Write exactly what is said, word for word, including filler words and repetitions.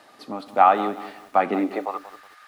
most value by getting people to